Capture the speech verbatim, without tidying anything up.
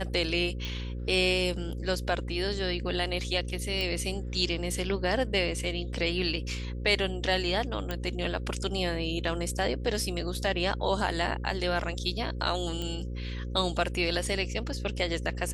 tele eh, los partidos, yo digo, la energía que se debe sentir en ese lugar debe ser increíble, pero en realidad no, no he tenido la oportunidad de ir a un estadio, pero sí me gustaría, ojalá, al de Barranquilla, a un, a un partido de la selección, pues porque allá está casa